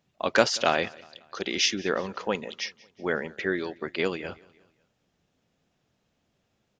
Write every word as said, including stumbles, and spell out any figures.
Augusti could issue their own coinage, wear imperial regalia.